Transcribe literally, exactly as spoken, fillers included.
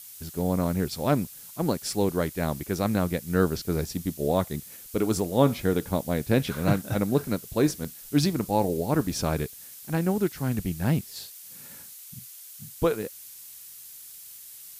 is going on here? So I'm I'm like slowed right down because I'm now getting nervous because I see people walking. But it was a lawn chair that caught my attention, and I'm, and I'm looking at the placement. There's even a bottle of water beside it, and I know they're trying to be nice. But